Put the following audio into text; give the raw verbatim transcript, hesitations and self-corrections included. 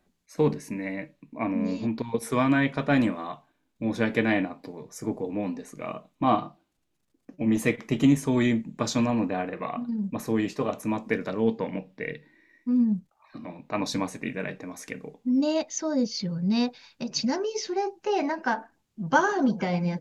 そうですね。あの、ね。本当吸わない方には申し訳ないなとすごく思うんですが、まあ、お店的にそういう場所なのであれば、うん。まあ、そういう人が集まってるだろうと思って、うん。あの、楽しませていただいてますけど。ね、そうですよね。え、ちなみにそれって、なんか、バーみたいなや